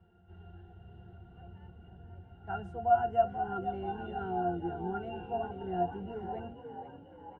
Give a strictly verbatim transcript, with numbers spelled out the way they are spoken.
कल सुबह जब हमने मॉर्निंग को टीवी ओपन